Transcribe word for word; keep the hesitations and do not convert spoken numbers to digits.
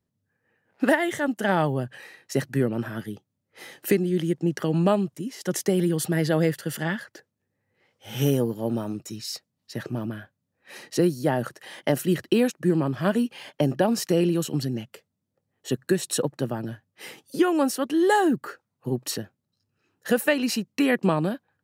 Wij gaan trouwen, zegt buurman Harry. Vinden jullie het niet romantisch dat Stelios mij zo heeft gevraagd? Heel romantisch, zegt mama. Ze juicht en vliegt eerst buurman Harry en dan Stelios om zijn nek. Ze kust ze op de wangen. Jongens, wat leuk, roept ze. Gefeliciteerd, mannen,